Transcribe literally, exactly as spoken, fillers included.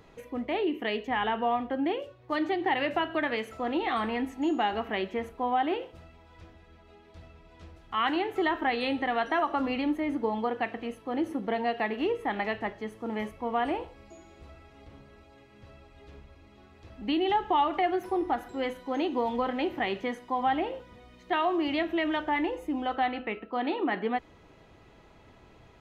వేసుకుంటే ఈ ఫ్రై చాలా బాగుంటుంది. కొంచెం కరివేపాకు కూడా వేసుకొని ఆనియన్స్ని బాగా ఫ్రై చేసుకోవాలి. ఆనియన్స్ ఇలా ఫ్రై అయిన తర్వాత ఒక మీడియం సైజు గోంగూర కట్ట తీసుకొని శుభ్రంగా కడిగి సన్నగా కట్ చేసుకొని వేసుకోవాలి. దీనిలో పావు టేబుల్ స్పూన్ పసుపు వేసుకొని గోంగూరని ఫ్రై చేసుకోవాలి. స్టవ్ మీడియం ఫ్లేమ్లో కానీ సిమ్లో కానీ పెట్టుకొని మధ్య మధ్య